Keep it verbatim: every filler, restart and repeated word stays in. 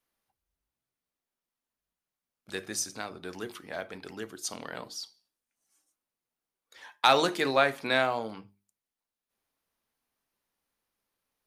that this is not the delivery. I've been delivered somewhere else. I look at life now